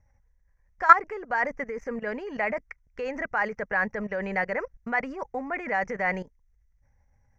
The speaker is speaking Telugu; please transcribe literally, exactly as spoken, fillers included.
కార్గిల్ భారతదేశంలోని లడఖ్ కేంద్రపాలిత ప్రాంతంలోని నగరం మరియు ఉమ్మడి రాజధాని.